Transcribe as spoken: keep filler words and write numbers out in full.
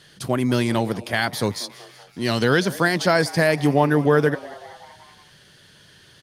twenty million over the cap. So it's, you know, there is a franchise tag. You wonder where they're